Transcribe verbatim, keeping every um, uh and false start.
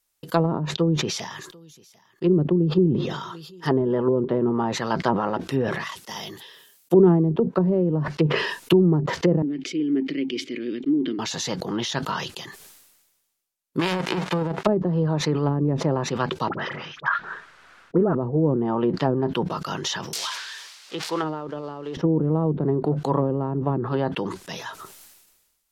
Kala astui sisään. Vilma tuli hiljaa, hänelle luonteenomaisella tavalla pyörähtäen. Punainen tukka heilahti, tummat terävät silmät rekisteröivät muutamassa sekunnissa kaiken. Miehet istuivat paitahihasillaan ja selasivat papereita. Pilava huone oli täynnä tupakan savua. Ikkunalaudalla oli suuri lautanen kukkuroillaan vanhoja tumppeja.